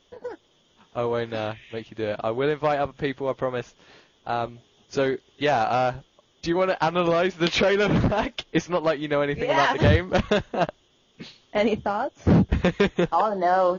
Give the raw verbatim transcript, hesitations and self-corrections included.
I won't uh, make you do it. I will invite other people, I promise. Um, so, yeah, uh, do you want to analyse the trailer back? It's not like you know anything yeah. about the game. Any thoughts? Oh, no.